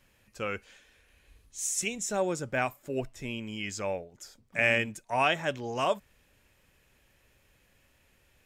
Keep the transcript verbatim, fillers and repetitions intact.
So since I was about fourteen years old, and I had loved